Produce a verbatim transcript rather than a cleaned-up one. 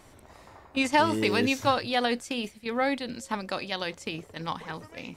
He's healthy. He when you've got yellow teeth, if your rodents haven't got yellow teeth, they're not healthy.